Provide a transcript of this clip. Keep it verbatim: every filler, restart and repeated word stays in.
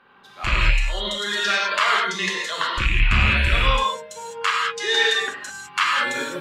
I don't really like the argue nigga.